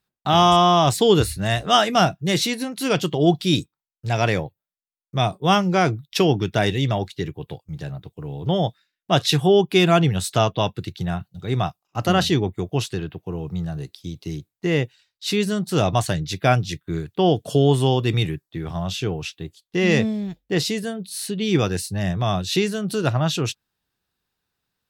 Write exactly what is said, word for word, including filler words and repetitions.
ああ、そうですね。まあ今ね、シーズンツーがちょっと大きい流れを、まあワンが超具体で今起きていることみたいなところの、まあ地方系のアニメのスタートアップ的な、なんか今新しい動きを起こしているところをみんなで聞いていって、うん、シーズンツーはまさに時間軸と構造で見るっていう話をしてきて、うん、で、シーズンスリーはですね、まあシーズンツーで話をし